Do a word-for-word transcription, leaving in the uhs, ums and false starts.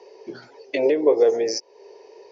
Indi mbogamizi